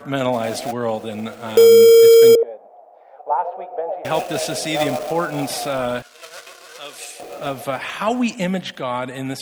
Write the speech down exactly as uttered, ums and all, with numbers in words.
compartmentalized world, and um, it's been good. Last week, Benji helped us to see the importance uh, of, of uh, how we image God in this